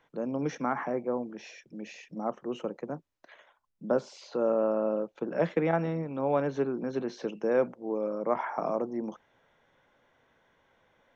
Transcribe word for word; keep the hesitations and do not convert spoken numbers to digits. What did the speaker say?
لانه مش معاه حاجه ومش مش معاه فلوس ولا كده. بس آه، في الاخر يعني ان هو نزل نزل السرداب وراح اراضي